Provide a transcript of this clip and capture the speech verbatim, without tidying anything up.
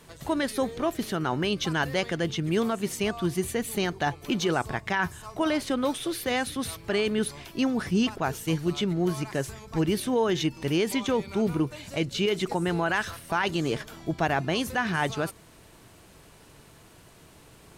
Começou profissionalmente na década de mil novecentos e sessenta e de lá para cá colecionou sucessos, prêmios e um rico acervo de músicas. Por isso hoje, treze de outubro, é dia de comemorar Fagner. O parabéns da rádio